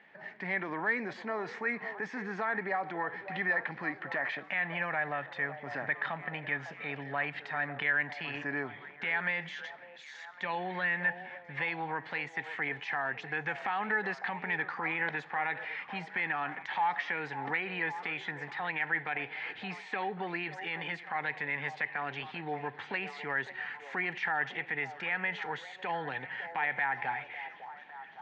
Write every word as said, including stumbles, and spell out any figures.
to handle the rain, the snow, the sleet. This is designed to be outdoor to give you that complete protection. And you know what I love too? What's that? The company gives a lifetime guarantee. Yes, they do. Damaged, stolen, they will replace it free of charge. The, the founder of this company, the creator of this product, he's been on talk shows and radio stations and telling everybody he so believes in his product and in his technology, he will replace yours free of charge if it is damaged or stolen by a bad guy.